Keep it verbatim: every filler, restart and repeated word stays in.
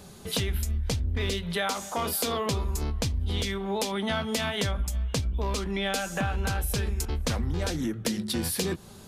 Chief Peja Kosoro Yiwo Nyamiayo Onya Danase Nyamiaye Beje